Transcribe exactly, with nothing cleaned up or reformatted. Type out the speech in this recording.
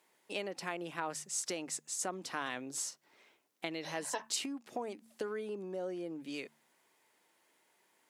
in a tiny house stinks sometimes, and it has two point three million views.